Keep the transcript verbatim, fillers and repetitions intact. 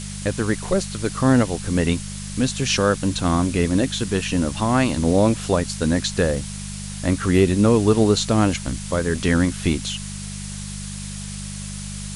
At the request of the Carnival Committee, Mister Sharp and Tom gave an exhibition of high and long flights the next day, and created no little astonishment by their daring feats.